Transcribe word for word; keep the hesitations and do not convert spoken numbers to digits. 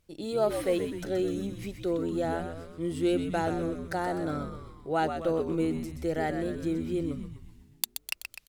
Iyo feuille Victoria nzue banu kana wato Mediterane jemvino.